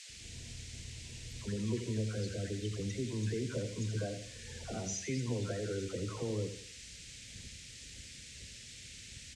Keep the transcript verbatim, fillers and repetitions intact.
And then looking at those data, you can dig deeper into that uh, seasonal data, as they call it.